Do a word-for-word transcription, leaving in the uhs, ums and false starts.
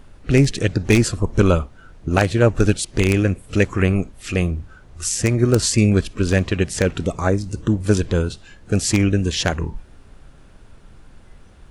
Placed at the base of a pillar, lighted up with its pale and flickering flame, the singular scene which presented itself to the eyes of the two visitors concealed in the shadow.